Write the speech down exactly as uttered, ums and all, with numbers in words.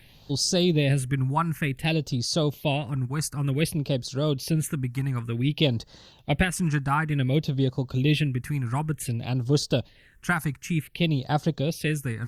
We'll say there has been one fatality so far on West on the Western Cape's road since the beginning of the weekend. A passenger died in a motor vehicle collision between Robertson and Worcester. Traffic Chief Kenny Africa says they